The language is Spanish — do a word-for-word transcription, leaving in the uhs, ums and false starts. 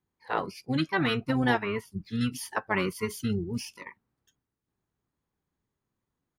House. Únicamente una vez Jeeves aparece sin Wooster.